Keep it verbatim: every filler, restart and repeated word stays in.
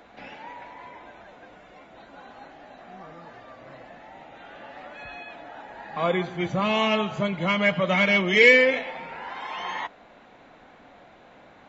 और इस विशाल संख्या में पधारे हुए